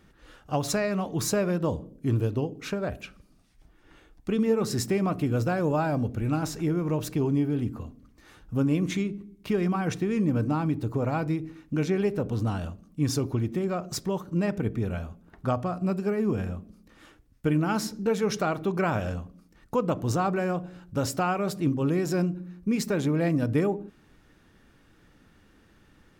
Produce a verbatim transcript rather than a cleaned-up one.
A vseeno vse vedo in vedo še več. Primerov sistema, ki ga zdaj uvajamo pri nas, je v Evropski uniji veliko. V Nemčiji, ki jo imajo številni med nami tako radi, ga že leta poznajo in se okoli tega sploh ne prepirajo, ga pa nadgrajujejo. Pri nas ga že v štartu grajajo, kot da pozabljajo, da starost in bolezen nista življenja del,